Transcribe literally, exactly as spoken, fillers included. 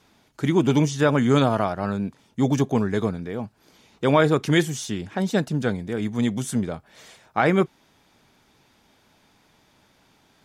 그리고 노동시장을 유연화하라라는 요구 조건을 내거는데요. 영화에서 김혜수 씨, 한시안 팀장인데요. 이분이 묻습니다. 아이엠에프